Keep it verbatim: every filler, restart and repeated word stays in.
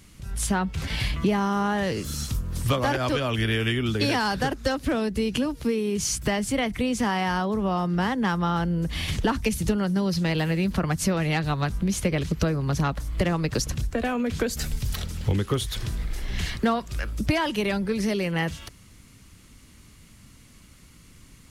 ja väga Tartu... hea pealkiri oli küll tegelikult. Ja Tartu Offroadi klubist Siret Kriisa ja Urvo Männamaa on lahkesti tulnud nõus meile nüüd informatsiooni jagama, mis tegelikult toimuma saab. Tere hommikust! Tere hommikust! Hommikust! No pealkiri on küll selline, et